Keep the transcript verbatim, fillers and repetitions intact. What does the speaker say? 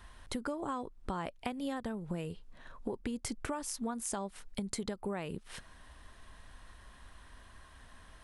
To go out by any other way would be to thrust oneself into the grave.